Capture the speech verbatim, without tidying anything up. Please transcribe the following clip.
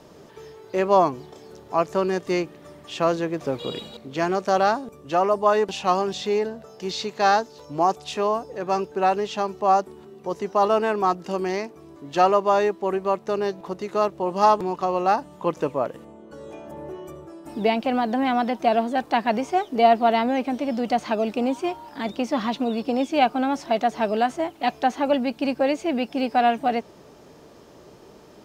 এবং অর্থনৈতিক সহযোগিতা করি, যেন তারা জলবায়ু সহনশীল কৃষিকাজ, মৎস্য এবং প্রাণী সম্পদ প্রতিপালনের মাধ্যমে জলবায়ু পরিবর্তনের ক্ষতিকর প্রভাব মোকাবেলা করতে পারে। ব্যাংকের মাধ্যমে আমাদের তেরো হাজার টাকা দিছে, দেওয়ার পরে আমি ওইখান থেকে দুইটা ছাগল কিনেছি আর কিছু হাঁস মুরগি কিনেছি। এখন আমার ছয়টা ছাগল আছে, একটা ছাগল বিক্রি করেছি। বিক্রি করার পরে